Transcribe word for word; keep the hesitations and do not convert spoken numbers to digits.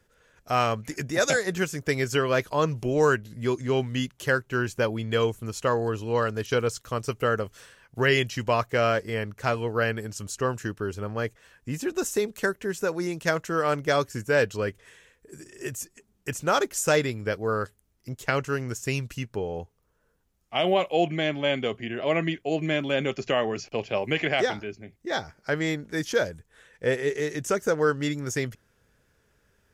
Um, the, the other interesting thing is they're like on board. You'll you'll meet characters that we know from the Star Wars lore, and they showed us concept art of Rey and Chewbacca and Kylo Ren and some stormtroopers, and I'm like, these are the same characters that we encounter on Galaxy's Edge. Like, it's it's not exciting that we're encountering the same people. I want Old Man Lando, Peter. I want to meet Old Man Lando at the Star Wars Hotel. Make it happen, yeah. Disney. Yeah, I mean, they should. It, it, it sucks that we're meeting the same people.